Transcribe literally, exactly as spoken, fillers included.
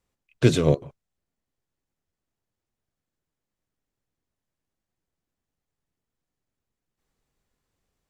그죠.